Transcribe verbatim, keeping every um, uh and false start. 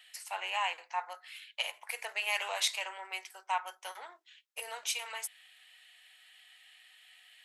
Eu falei, ai, eu tava... É, porque também era, eu acho que era um momento que eu tava tão... Eu não tinha mais